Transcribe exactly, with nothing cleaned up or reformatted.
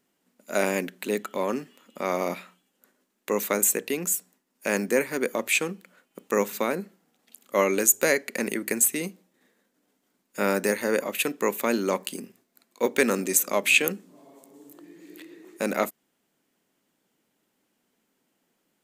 and click on uh, profile settings, and there have an option profile or less back, and you can see uh, there have an option profile locking. Open on this option, and after